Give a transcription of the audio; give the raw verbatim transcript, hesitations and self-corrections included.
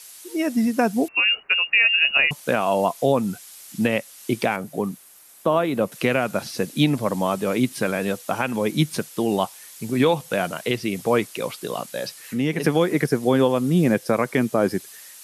Mietin sitä, että mun opettajalla on ne ikään kuin taidot kerätä sen informaatio itselleen, jotta hän voi itse tulla niin kuin johtajana esiin poikkeustilanteessa. Niin, eikä, Et, se voi, eikä se voi olla niin, että sä rakentaisit